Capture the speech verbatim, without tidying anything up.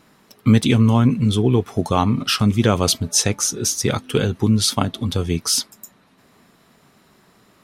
Mit ihrem neunten Soloprogramm "Schon wieder was mit Sex" ist sie aktuell bundesweit unterwegs.